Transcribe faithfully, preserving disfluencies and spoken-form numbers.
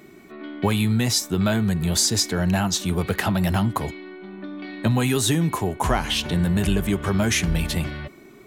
Where you missed the moment your sister announced you were becoming an uncle, and where your Zoom call crashed in the middle of your promotion meeting.